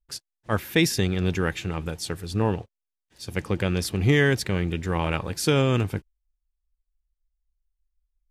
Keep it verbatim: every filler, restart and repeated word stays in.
are facing in the direction of that surface normal. So if I click on this one here, it's going to draw it out like so, and if I